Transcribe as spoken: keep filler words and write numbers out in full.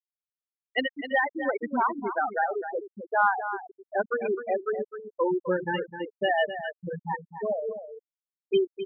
And it's exactly what you're talking about, right? Like, God, every, every, every overnight night bed for ten days is